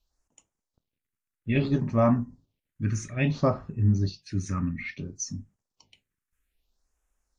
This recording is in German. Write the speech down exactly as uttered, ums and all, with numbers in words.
Irgendwann wird es einfach in sich zusammenstürzen.